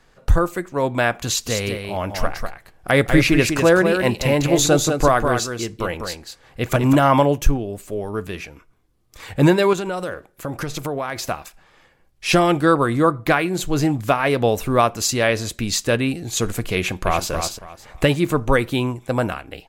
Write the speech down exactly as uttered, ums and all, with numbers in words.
perfect roadmap to stay, stay on, track. on track. I appreciate, I appreciate its clarity, clarity and tangible, and tangible sense, sense of progress, progress it, brings. it brings. A phenomenal tool for revision. And then there was another from Christopher Wagstaff. Sean Gerber, your guidance was invaluable throughout the C I S S P study and certification process. Thank you for breaking the monotony.